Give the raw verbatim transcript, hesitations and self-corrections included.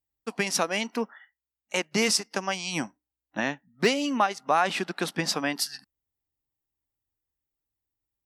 O pensamento é desse tamanhinho, né? Bem mais baixo do que os pensamentos de Deus.